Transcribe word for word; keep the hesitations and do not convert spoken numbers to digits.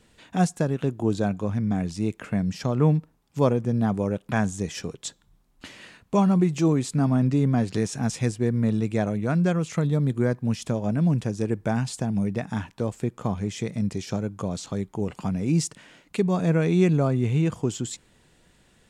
از طریق گذرگاه مرزی کرم شالوم وارد نوار غزه شد. بارنابی جویس نماینده مجلس از حزب ملی‌گرایان در استرالیا میگوید مشتاقانه منتظر بحث در مورد اهداف کاهش انتشار گازهای گلخانه‌ای است که با ارائه لایحه خصوصی